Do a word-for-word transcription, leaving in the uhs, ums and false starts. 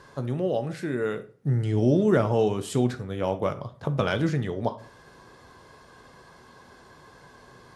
啊，牛魔王是牛然后修成的妖怪嘛，它本来就是牛嘛。